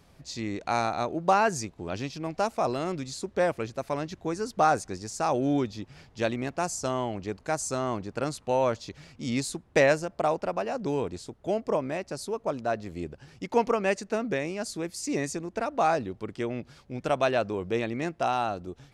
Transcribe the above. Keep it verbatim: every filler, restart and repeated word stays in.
A, a, o básico, a gente não está falando de supérfluo, a gente está falando de coisas básicas, de saúde, de alimentação, de educação, de transporte, e isso pesa para o trabalhador, isso compromete a sua qualidade de vida e compromete também a sua eficiência no trabalho, porque um, um trabalhador bem alimentado,